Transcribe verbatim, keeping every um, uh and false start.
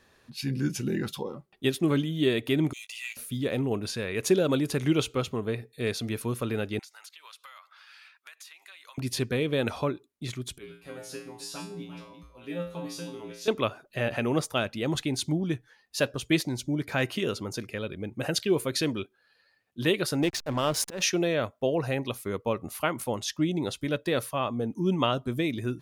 sin lid til Lakers, tror jeg. Jens, nu var lige uh, gennemgået de fire anden runde serier. Jeg tillader mig lige at tage et lytterspørgsmål ved, uh, som vi har fået fra Lennart Jensen. Han skriver og spørger, hvad tænker I om de tilbageværende hold i slutspillet? Kan man sætte nogle sammenligninger op? Og Lennart kommer selv med nogle eksempler. Uh, han understreger, at de er måske en smule sat på spidsen, en smule karikeret, som man selv kalder det. Men, men han skriver for eksempel, Lakers og Knicks er meget stationære, ballhandler fører bolden frem for en screening og spiller derfra, men uden meget bevægelighed.